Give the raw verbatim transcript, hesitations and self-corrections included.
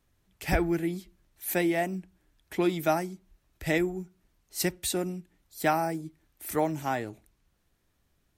cewri, ffeien, clwyfau, pew, sipson, llai, ffron haul.